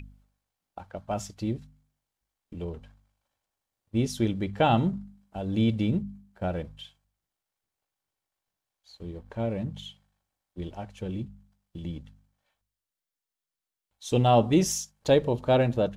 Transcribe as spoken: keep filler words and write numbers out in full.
a capacitive load. This will become a leading current. So your current will actually lead. So now this type of current that